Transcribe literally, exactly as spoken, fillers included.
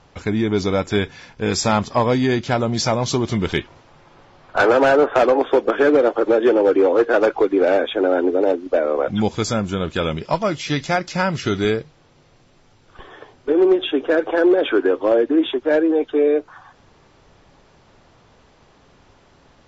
داخلی وزارت سمت. آقای کلامی سلام، صبحتون بخیر. الان من سلام و صبح بخیر دارم خدمت جناب عالی آقای توکلی و شنوندگان عزیز برنامه. مخلصم جناب کلامی. آقا شکر کم شده؟ ببینید شکر کم نشده. قاعده شکر اینه که